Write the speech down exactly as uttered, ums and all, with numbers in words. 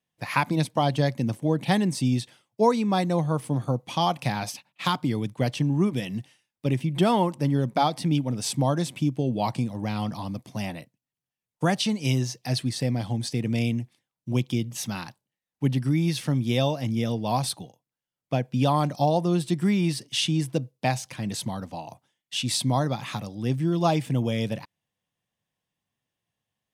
The Happiness Project and the Four Tendencies, or you might know her from her podcast, Happier with Gretchen Rubin. But if you don't, then you're about to meet one of the smartest people walking around on the planet. Gretchen is, as we say in my home state of Maine, wicked smart, with degrees from Yale and Yale Law School. But beyond all those degrees, she's the best kind of smart of all. She's smart about how to live your life in a way that